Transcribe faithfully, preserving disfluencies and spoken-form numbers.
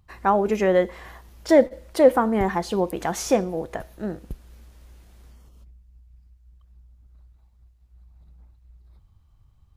然后我就觉得这这方面还是我比较羡慕的，嗯。